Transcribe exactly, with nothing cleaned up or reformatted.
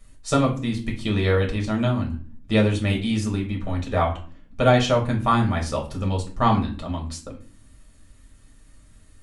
Some of these peculiarities are known, the others may easily be pointed out, but I shall confine myself to the most prominent amongst them.